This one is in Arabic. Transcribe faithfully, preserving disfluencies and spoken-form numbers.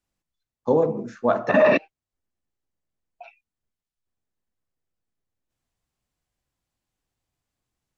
هو في وقتها.